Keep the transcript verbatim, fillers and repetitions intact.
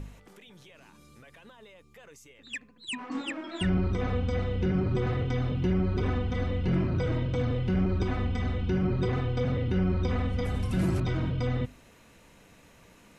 Премьера на канале Карусель.